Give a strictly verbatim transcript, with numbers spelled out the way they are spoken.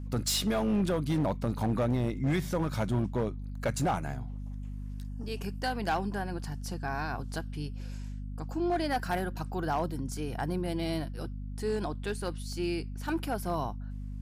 어떤 치명적인 어떤 건강에 유해성을 가져올 것 같지는 않아요. 근데 객담이 나온다는 것 자체가 어차피 그러니까 콧물이나 가래로 밖으로 나오든지 아니면은 여튼 어쩔 수 없이 삼켜서